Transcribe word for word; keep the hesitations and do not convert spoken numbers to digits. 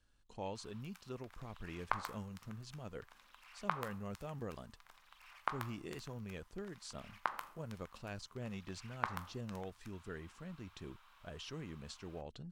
calls a neat little property of his own from his mother, somewhere in Northumberland. For he is only a third son, one of a class Granny does not in general feel very friendly to, I assure you, Mister Walton.